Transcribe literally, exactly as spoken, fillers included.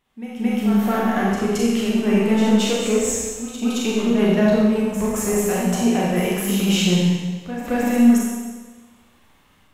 making fun and critiquing the Ugandan showcase, which included Latvian boxes and tea at the exhibition. President